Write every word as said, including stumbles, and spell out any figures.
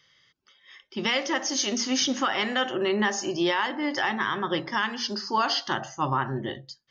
Die Welt hat sich inzwischen verändert und in das Idealbild einer amerikanischen Vorstadt verwandelt.